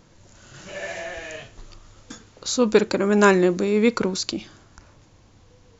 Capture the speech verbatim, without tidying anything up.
супер криминальный боевик русский